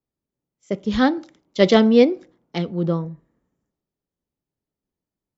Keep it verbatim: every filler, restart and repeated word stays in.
Sekihan, Jajangmyeon, and Udon.